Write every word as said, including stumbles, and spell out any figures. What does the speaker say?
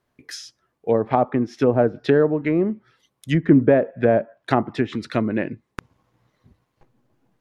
or if Hopkins still has a terrible game, you can bet that competition's coming in.